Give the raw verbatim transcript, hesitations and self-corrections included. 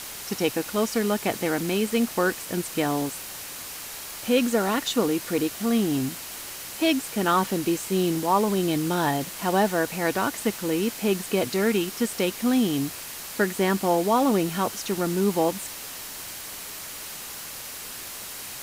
to take a closer look at their amazing quirks and skills. Pigs are actually pretty clean. Pigs can often be seen wallowing in mud. However, paradoxically, pigs get dirty to stay clean. For example, wallowing helps to remove old